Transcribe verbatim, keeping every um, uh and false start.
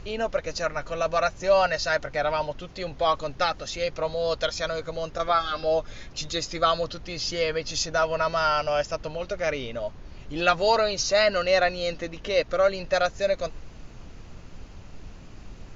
perché c'era una collaborazione, sai, perché eravamo tutti un po' a contatto, sia i promoter sia noi che montavamo, ci gestivamo tutti insieme, ci si dava una mano, è stato molto carino. Il lavoro in sé non era niente di che, però l'interazione con